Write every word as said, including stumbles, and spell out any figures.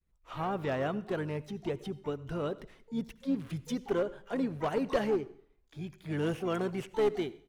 हा व्यायाम करण्याची त्याची पद्धत इतकी विचित्र आणि वाईट आहे की किळसवाणं दिसतंय ते.